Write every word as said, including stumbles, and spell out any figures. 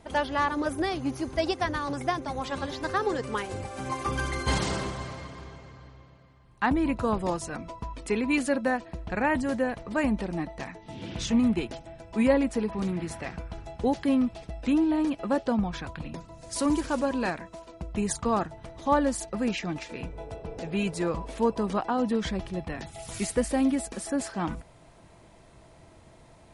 Reportajlarimizni YouTube'dagi kanalimizdan tomosha qilishni ham unutmang. Amerika ovozi. Televizorda, radioda va internetda. Shuningdek, uyali telefoningizda. O'qing, tinglang va tomosha qiling. So'nggi xabarlar tezkor, xolis va ishonchli. Video, foto va audio shaklida. Istasangiz siz ham